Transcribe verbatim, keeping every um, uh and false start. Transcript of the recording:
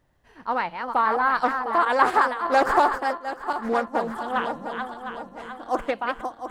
เอาใหม่ฟาร่าฟาร่าแล้วก็ม้วนผมข้างหลังโอเคปะ